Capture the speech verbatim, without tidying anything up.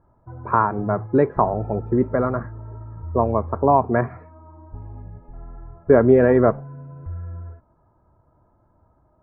ผ่านแบบเลขสองของชีวิตไปแล้วนะลองแบบสักรอบไหมเผื่อมีอะไรแบบ